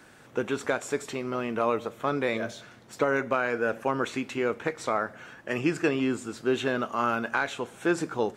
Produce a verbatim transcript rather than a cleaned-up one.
that just got sixteen million dollars of funding, yes. started by the former C T O of Pixar, and he's going to use this vision on actual physical